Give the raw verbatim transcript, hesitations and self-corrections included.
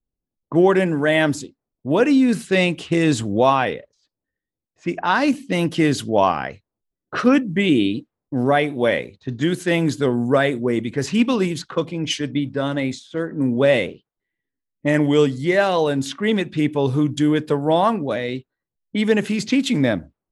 Gordon Ramsay. What do you think his why is? See, I think his why could be right way, to do things the right way, because he believes cooking should be done a certain way and will yell and scream at people who do it the wrong way, even if he's teaching them